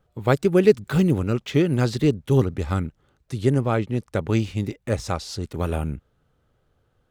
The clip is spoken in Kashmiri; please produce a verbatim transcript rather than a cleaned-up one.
وتہِ ؤلِتھ گٔنۍ وُنل چھِ نظرِ دولہٕ بیہان تہٕ ینہٕ واجِنہِ تبٲہی ہٕندِ احساسہٕ سۭتۍ ولان ۔